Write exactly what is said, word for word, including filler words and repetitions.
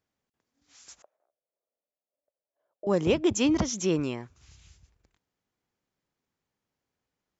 у олега день рождения